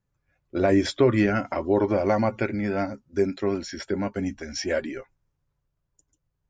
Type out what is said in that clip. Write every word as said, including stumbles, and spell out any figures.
La historia aborda la maternidad dentro del sistema penitenciario.